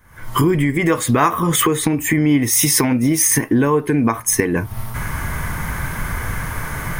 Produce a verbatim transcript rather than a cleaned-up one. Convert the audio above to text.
Rue du Widersbach, soixante-huit mille six cent dix Lautenbachzell